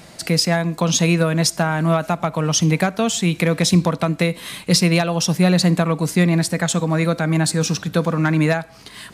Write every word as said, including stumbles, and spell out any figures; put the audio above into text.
que se han conseguido en esta nueva etapa con los sindicatos y creo que es importante ese diálogo social, esa interlocución y en este caso, como digo, también ha sido suscrito por unanimidad